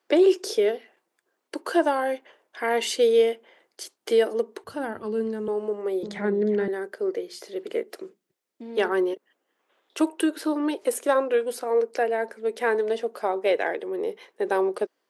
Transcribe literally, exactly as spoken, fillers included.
Belki bu kadar her şeyi ciddiye alıp bu kadar alıngan olmamayı Hı hı. kendimle alakalı değiştirebilirdim. Hımm. Yani çok duygusal olmayı eskiden duygusallıkla alakalı, böyle, kendimle çok kavga ederdim, hani, neden bu ka